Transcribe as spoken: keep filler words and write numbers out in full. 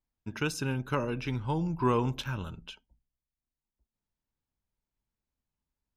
interest in encouraging homegrown talent.